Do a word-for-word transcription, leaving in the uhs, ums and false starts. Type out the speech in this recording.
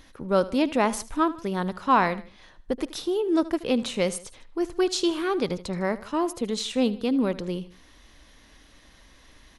wrote the address promptly on a card, but the keen look of interest with which he handed it to her caused her to shrink inwardly.